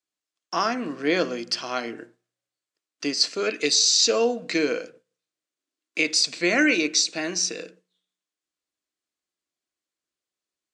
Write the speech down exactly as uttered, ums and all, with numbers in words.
I'm really tired. This food is so good. It's very expensive.